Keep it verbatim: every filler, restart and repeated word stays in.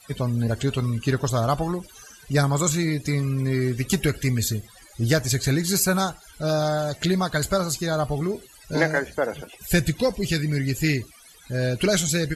ή τον Ηρακλείου, τον κύριο Κώστα Αράπογλου, για να μας δώσει την δική του εκτίμηση για τις εξελίξεις σε ένα ε, κλίμα. Καλησπέρα σας, κύριε Αράπογλου. Ναι, καλησπέρα σας. Θετικό που είχε δημιουργηθεί, ε, τουλάχιστον σε